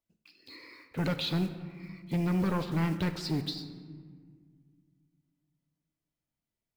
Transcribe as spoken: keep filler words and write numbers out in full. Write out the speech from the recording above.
Reduction in number of land tax seats.